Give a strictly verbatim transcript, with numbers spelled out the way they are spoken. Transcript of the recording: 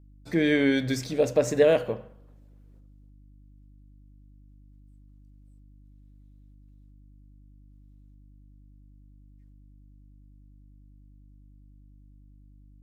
que de ce qui va se passer derrière, quoi.